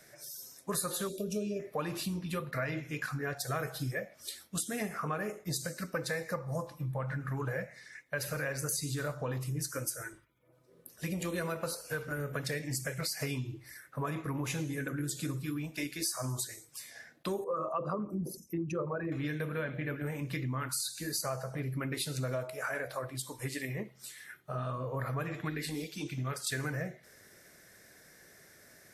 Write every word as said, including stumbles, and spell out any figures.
और सबसे ऊपर जो ये पॉलीथीन की जो ड्राइव एक हमने आज चला रखी है, उसमें हमारे इंस्पेक्टर पंचायत का बहुत इंपॉर्टेंट रोल है as far as the seizure of polythene is concern. लेकिन जो कि हमारे पास पंचायत इंस्पेक्टर्स है ही नहीं, हमारी प्रमोशन बीएलडब्ल्यू की रुकी हुई कई कई सालों से। तो अब हम इन, इन जो हमारे वीएलडब्ल्यू एमपीडब्ल्यू हैं, इनके डिमांड्स के साथ अपनी रिकमेंडेशंस लगा के हायर अथॉरिटीज को भेज रहे हैं। और हमारी रिकमेंडेशन ये कि इनकी डिमांड्स जेन्युइन है,